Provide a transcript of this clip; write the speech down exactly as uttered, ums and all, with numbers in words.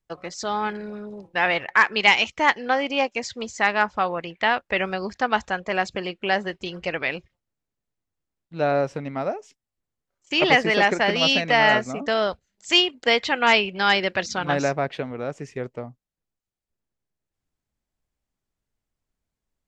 Lo que son, a ver, ah, mira, esta no diría que es mi saga favorita, pero me gustan bastante las películas de Tinkerbell. ¿Las animadas? Sí, Ah, pues las sí, de esas las creo que nomás hay animadas, haditas y ¿no? todo. Sí, de hecho no hay, no hay de No hay personas. live action, ¿verdad? Sí, es cierto.